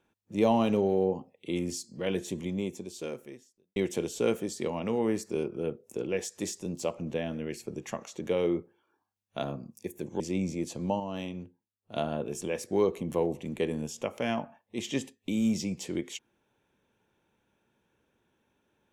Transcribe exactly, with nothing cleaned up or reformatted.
The iron ore is relatively near to the surface. The nearer to the surface the iron ore is, the, the, the less distance up and down there is for the trucks to go. Um, if the rock is easier to mine, uh, there's less work involved in getting the stuff out. It's just easy to extract.